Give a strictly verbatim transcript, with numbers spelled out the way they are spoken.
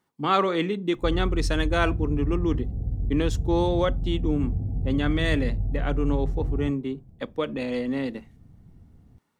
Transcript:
maaro e liɗɗi ko ñamri Sénégal ɓurdi lollude UNESCO watti ɗum e ñamele ɗe aduna o fof rendi e poɗɗe renede.